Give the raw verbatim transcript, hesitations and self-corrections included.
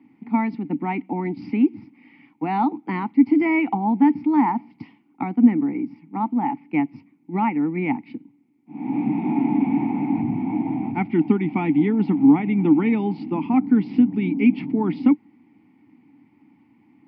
Cars with the bright orange seats. Well, after today, all that's left are the memories. Rob Leff gets rider reaction. After thirty-five years of riding the rails, the Hawker Siddeley H four sub